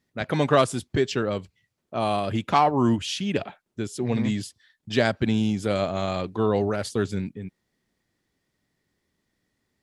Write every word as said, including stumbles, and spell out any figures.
And I come across this picture of uh, Hikaru Shida, this mm-hmm. one of these Japanese uh, uh, girl wrestlers in, in